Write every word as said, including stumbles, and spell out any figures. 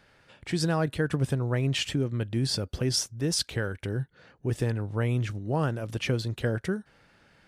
Choose an allied character within range two of Medusa. Place this character within range one of the chosen character.